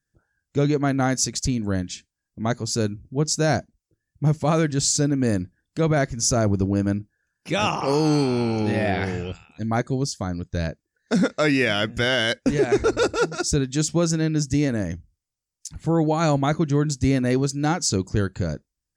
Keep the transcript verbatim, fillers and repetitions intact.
Go get my nine sixteen wrench. And Michael said, what's that? My father just sent him in. Go back inside with the women. God. And, oh. Yeah. And Michael was fine with that. Oh, yeah, I bet. Yeah. Said it just wasn't in his D N A. For a while, Michael Jordan's D N A was not so clear-cut.